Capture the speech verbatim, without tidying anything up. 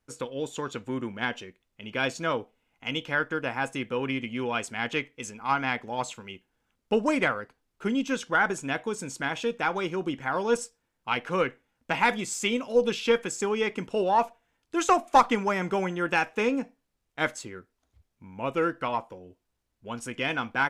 to all sorts of voodoo magic, and you guys know, any character that has the ability to utilize magic is an automatic loss for me. But wait, Eric, couldn't you just grab his necklace and smash it? That way he'll be powerless? I could, but have you seen all the shit Facilier can pull off? There's no fucking way I'm going near that thing! F tier. Mother Gothel. Once again, I'm back